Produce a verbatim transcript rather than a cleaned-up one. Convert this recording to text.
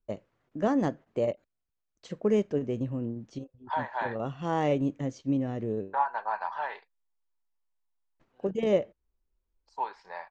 えガーナってチョコレートで日本人はいはい。にしては、はい、に馴染みのある。ガーナ、ガーナ、はい。うん、ここで、そうですね。